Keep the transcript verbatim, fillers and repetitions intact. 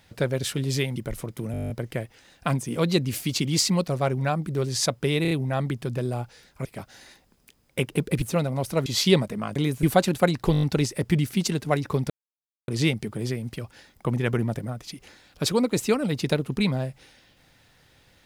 attraverso gli esempi, per fortuna, perché anzi oggi è difficilissimo trovare un ambito del sapere, un ambito della ricerca. È, è, è più nella nostra vita, ci sia matematica, è più facile trovare il contro, è più difficile trovare il controesempio che l'esempio, come direbbero i matematici. La seconda questione, l'hai citato tu prima, è